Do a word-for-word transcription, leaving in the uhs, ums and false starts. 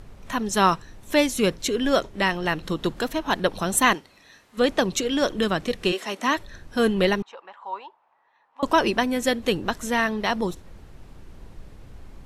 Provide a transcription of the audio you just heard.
thăm dò, phê duyệt trữ lượng đang làm thủ tục cấp phép hoạt động khoáng sản, với tổng trữ lượng đưa vào thiết kế khai thác hơn mười lăm triệu mét khối. Vừa qua, Ủy ban Nhân dân tỉnh Bắc Giang đã bổ